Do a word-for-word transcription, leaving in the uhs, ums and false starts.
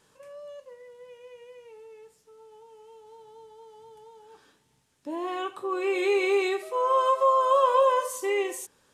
Per cui